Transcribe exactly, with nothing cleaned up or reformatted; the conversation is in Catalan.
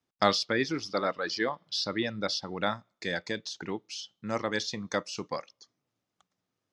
Els països de la regió s'havien d'assegurar que aquests grups no rebessin cap suport.